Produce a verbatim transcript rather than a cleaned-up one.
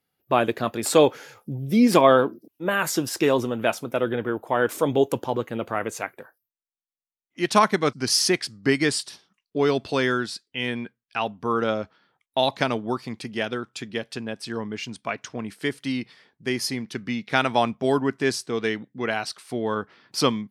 by the company. So these are massive scales of investment that are going to be required from both the public and the private sector. You talk about the six biggest oil players in Alberta all kind of working together to get to net zero emissions by twenty fifty. They seem to be kind of on board with this, though they would ask for some